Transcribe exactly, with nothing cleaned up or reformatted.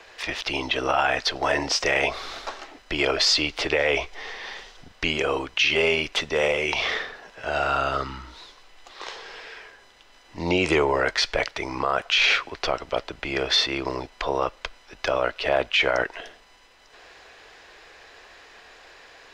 fifteenth of July, it's a Wednesday. B O C today. B O J today. Um, neither were expecting much. We'll talk about the B O C when we pull up the dollar C A D chart.